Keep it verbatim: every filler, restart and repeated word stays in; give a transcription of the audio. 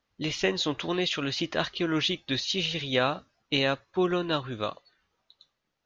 Les scènes sont tournées sur le site archéologique de Sigiriya et à Polonnaruva.